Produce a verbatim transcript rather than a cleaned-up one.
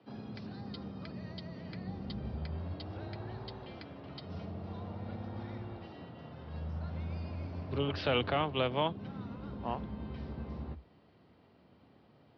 Brukselka w lewo. O.